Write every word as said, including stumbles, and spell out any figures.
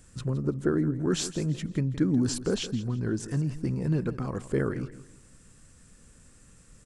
It's one of the very worst things you can do, especially when there is anything in it about a fairy.